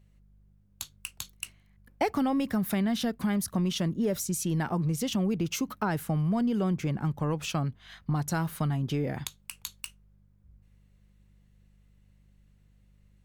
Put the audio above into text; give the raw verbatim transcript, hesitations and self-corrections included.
Economic and Financial Crimes Commission E F C C na organization with the chook eye for money laundering and corruption matter for Nigeria.